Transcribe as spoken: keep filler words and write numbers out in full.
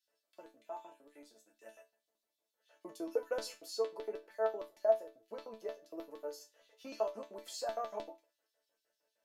but God who raises the dead, who delivered us from so great a peril of death and will yet deliver us, he on whom we've set our hope.